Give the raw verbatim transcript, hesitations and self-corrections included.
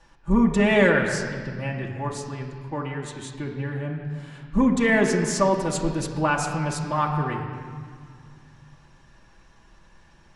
"Who dares," he demanded hoarsely of the courtiers who stood near him, "who dares insult us with this blasphemous mockery?"